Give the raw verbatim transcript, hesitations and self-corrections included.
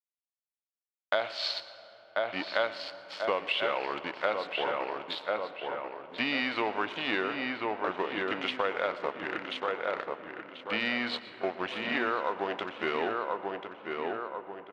S, the S subshell or the S formula, the S formula. These over here, these over here, you can just write S up here, just write S up here. These over here are going to fill, are going to fill, are going to